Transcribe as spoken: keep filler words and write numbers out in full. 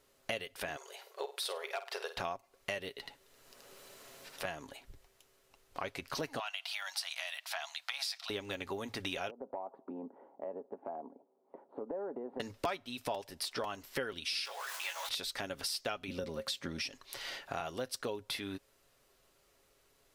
Edit family. Oh, sorry, up to the top. Edit family. I could click on it here and say edit family. Basically, I'm going to go into the out-of-the-box beam, edit the family. So there it is. And by default, it's drawn fairly short. You know, it's just kind of a stubby little extrusion. Uh, let's go to